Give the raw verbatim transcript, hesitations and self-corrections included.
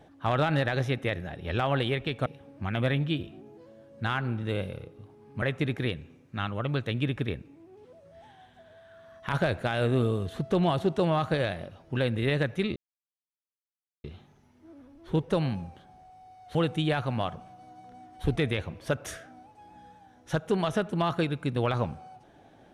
அவர் தான் இந்த ரகசியத்தை அறிந்தார். எல்லாம் வல்ல இயற்கை மனமிறங்கி நான் இது மடைத்திருக்கிறேன், நான் உடம்பில் தங்கியிருக்கிறேன். ஆக அது சுத்தமோ அசுத்தமாக உள்ள இந்த தேகத்தில் சுத்தம் மூல தீயாக மாறும். சுத்த தேகம் சத், சத்தும் அசத்துமாக இருக்கு இந்த உலகம்.